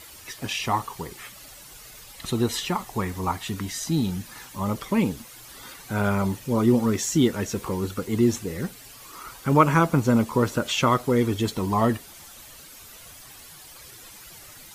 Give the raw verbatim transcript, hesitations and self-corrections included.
a shock wave. So this shock wave will actually be seen on a plane. Um, well, you won't really see it, I suppose, but it is there. And what happens then, of course, that shock wave is just a large